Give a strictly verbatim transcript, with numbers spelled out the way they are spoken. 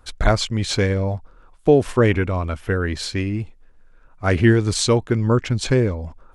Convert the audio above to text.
past me sail, full freighted on a fairy sea. I hear the silken merchants hail,